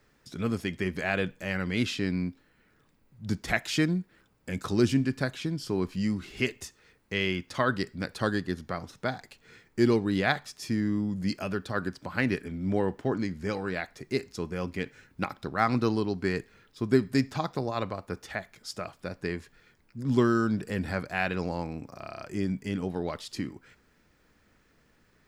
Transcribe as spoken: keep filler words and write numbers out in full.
Another thing, they've added animation detection and collision detection. So if you hit a target and that target gets bounced back, it'll react to the other targets behind it. And more importantly, they'll react to it. So they'll get knocked around a little bit. So they they talked a lot about the tech stuff that they've learned and have added along uh, in, in Overwatch two.